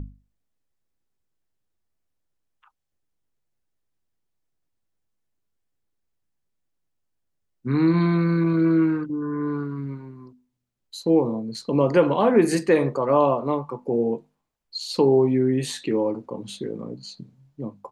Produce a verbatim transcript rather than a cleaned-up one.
うーん、そうなんですか。まあでもある時点からなんかこう、そういう意識はあるかもしれないですね。なんか